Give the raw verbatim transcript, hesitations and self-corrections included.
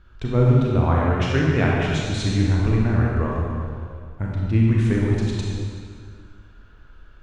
Dermot and I are extremely anxious to see you happily married, brother, and indeed we feel it is too.